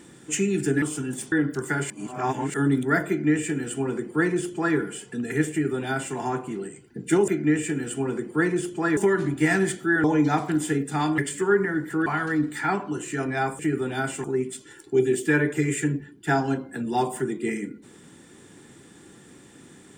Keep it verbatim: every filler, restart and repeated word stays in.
achieved an experienced professional, earning recognition as one of the greatest players in the history of the National Hockey League. Joe's recognition as one of the greatest players. Thornton began his career growing up in Saint Thomas, extraordinary career, inspiring countless young athletes of the National Leagues with his dedication, talent, and love for the game.